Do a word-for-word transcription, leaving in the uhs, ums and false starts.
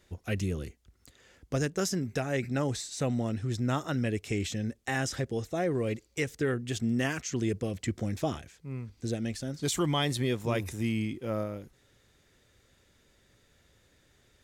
ideally. But that doesn't diagnose someone who's not on medication as hypothyroid if they're just naturally above two point five. Mm. Does that make sense? This reminds me of like mm. the uh,